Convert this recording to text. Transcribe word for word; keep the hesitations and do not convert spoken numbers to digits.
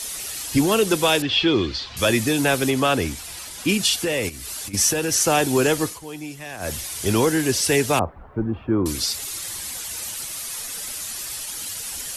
He wanted to buy the shoes, but he didn't have any money. Each day, he set aside whatever coin he had in order to save up for the shoes.